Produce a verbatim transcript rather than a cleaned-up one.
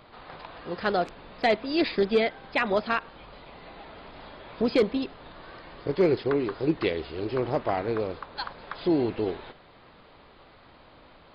我们看到在第一时间加摩擦，弧线低。那这个球也很典型，就是他把这个速度。